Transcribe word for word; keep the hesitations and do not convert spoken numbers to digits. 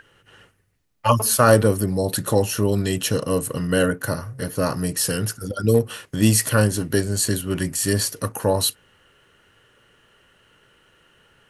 outside of the multicultural nature of America, if that makes sense. Because I know these kinds of businesses would exist across